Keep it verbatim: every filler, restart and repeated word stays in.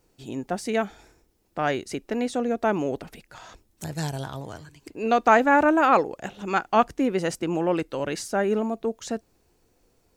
hintaisia tai sitten niissä oli jotain muuta vikaa. Tai väärällä alueella. Niin. No tai väärällä alueella. Mä aktiivisesti, mulla oli torissa ilmoitukset.